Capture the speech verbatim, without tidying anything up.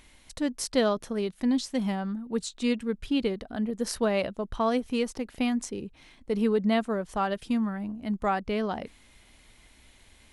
stood still till he had finished the hymn, which Jude repeated under the sway of a polytheistic fancy that he would never have thought of humoring in broad daylight.